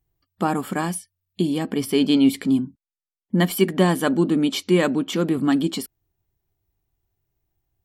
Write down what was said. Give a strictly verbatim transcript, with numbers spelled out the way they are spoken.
Пару фраз, и я присоединюсь к ним. Навсегда забуду мечты об учебе в магическом.